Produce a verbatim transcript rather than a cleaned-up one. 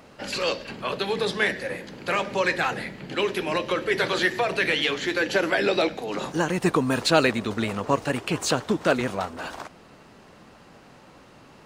Ho dovuto smettere. Troppo letale. L'ultimo l'ho colpita così forte che gli è uscito il cervello dal culo. La rete commerciale di Dublino porta ricchezza a tutta l'Irlanda.